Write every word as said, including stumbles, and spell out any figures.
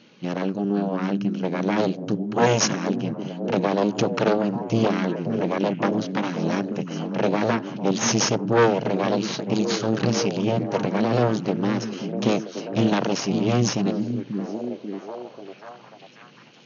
y dar algo nuevo a alguien, regala el tú puedes a alguien, regala el yo creo en ti a alguien, regala el vamos para adelante, regala el sí se puede, regala el, el soy resiliente, regala a los demás que en la resiliencia, en el